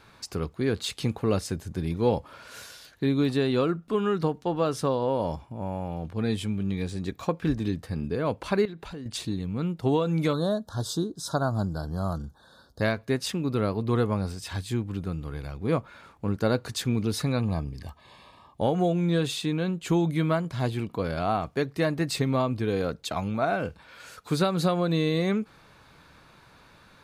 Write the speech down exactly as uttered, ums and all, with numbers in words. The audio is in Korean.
들었고요. 치킨 콜라 세트 드리고 그리고 이제 열 분을 더 뽑아서 어, 보내주신 분 중에서 이제 커피를 드릴 텐데요. 팔일팔칠 님은 도원경의 다시 사랑한다면 대학 때 친구들하고 노래방에서 자주 부르던 노래라고요. 오늘따라 그 친구들 생각납니다. 어몽여 씨는 조규만 다 줄 거야. 백디한테 제 마음 드려요. 정말 구삼삼오 님